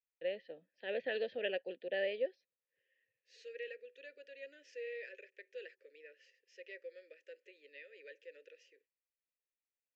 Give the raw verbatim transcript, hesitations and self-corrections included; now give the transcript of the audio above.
Eso. ¿Sabes algo sobre la cultura de ellos? Sobre la cultura ecuatoriana sé al respecto de las comidas. Sé que comen bastante guineo, igual que en otras ciudades.